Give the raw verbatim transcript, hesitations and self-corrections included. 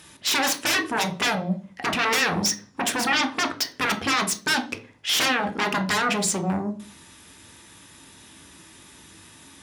She was fearfully thin, and her nose, which was more hooked than a parrot's beak, showed like a danger signal.